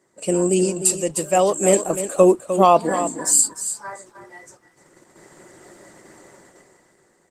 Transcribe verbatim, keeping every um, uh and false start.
can lead to the development of coat problems.